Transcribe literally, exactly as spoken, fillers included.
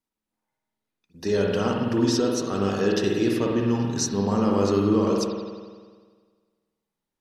Der Datendurchsatz einer L T E-Verbindung ist normalerweise höher als